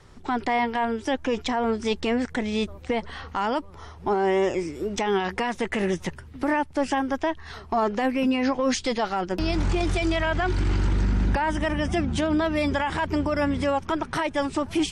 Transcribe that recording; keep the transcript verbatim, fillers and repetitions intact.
Қантайынғанымызда көй чалымыз екеміз кредитпе алып, жаңа газды кіргіздік. Бір апта жанды да давление жоқ өшті де қалды. Енді пенсионер адам газ кіргізіп, жылына енді рахатын көреміз деп отқанда қайтадан сол пеш